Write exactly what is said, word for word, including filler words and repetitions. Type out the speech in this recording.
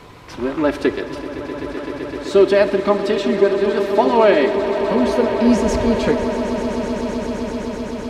Red life ticket. So to enter the competition, you got to do the following. Post an easy ski trick.